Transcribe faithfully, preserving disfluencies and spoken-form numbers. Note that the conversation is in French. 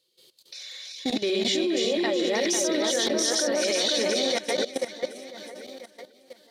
Il est jumelé à l'Alexander Jones College de l'Indiana.